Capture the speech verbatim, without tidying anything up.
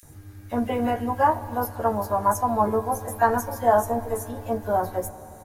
En primer lugar, los cromosomas homólogos están asociados entre sí en toda su especie.